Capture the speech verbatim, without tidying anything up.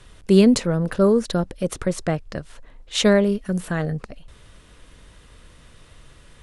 The interim closed up its perspective, surely and silently.